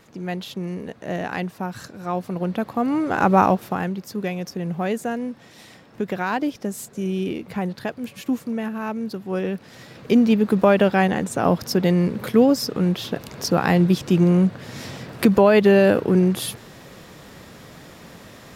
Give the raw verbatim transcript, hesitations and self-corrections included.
die Menschen äh, einfach rauf und runter kommen, aber auch vor allem die Zugänge zu den Häusern begradigt, dass die keine Treppenstufen mehr haben, sowohl in die Gebäude rein als auch zu den Klos und zu allen wichtigen Gebäude und